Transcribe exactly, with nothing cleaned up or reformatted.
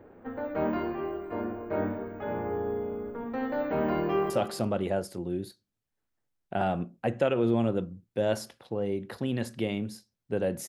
Sucks somebody has to lose. Um, I thought it was one of the best played, cleanest games that I'd